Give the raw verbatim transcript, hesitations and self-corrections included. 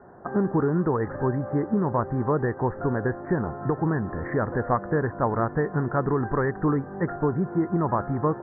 În curând, o expoziție inovativă de costume de scenă, documente și artefacte restaurate în cadrul proiectului Expoziție inovativă